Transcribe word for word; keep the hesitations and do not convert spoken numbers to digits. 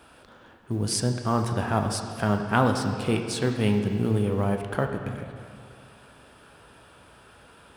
who was sent on to the house, found Alice and Kate surveying the newly arrived carpetbag.